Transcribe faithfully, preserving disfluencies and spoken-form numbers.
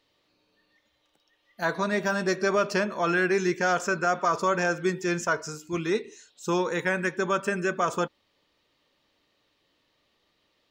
এখন এখানে দেখতে পাচ্ছেন অলরেডি লেখা আছে the password has been change successfully. So এখানে দেখতে পাচ্ছেন যে পাসওয়ার্ড